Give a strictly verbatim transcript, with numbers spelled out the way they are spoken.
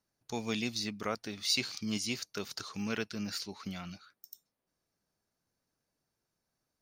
Повелів зібрати всіх князів та втихомирити неслухняних.